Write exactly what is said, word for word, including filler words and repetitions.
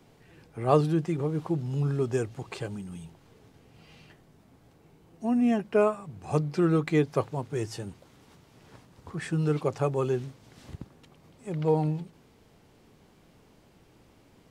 রাজনৈতিকভাবে খুব মূল্য দেওয়ার পক্ষে আমি নই। উনি একটা ভদ্রলোকের তকমা পেয়েছেন, খুব সুন্দর কথা বলেন এবং